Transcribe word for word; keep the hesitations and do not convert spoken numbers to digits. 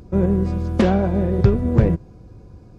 Died away.